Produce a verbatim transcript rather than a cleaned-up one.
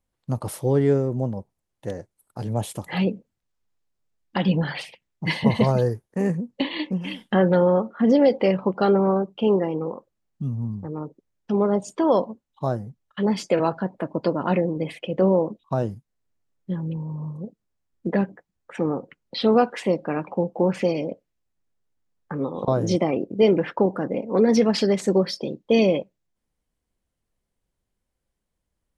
なんかそういうものってありましたか？はい、あります。はい。あの、初めて他の県外の、うんうん。あの、友達とはい。話して分かったことがあるんですけど、はい。あの、学、その、小学生から高校生、あの、はい。時代、全部福岡で同じ場所で過ごしていて、